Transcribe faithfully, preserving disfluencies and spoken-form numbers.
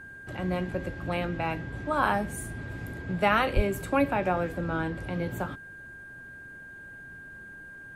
And then for the Glam Bag Plus, that is twenty-five dollars a month, and it's a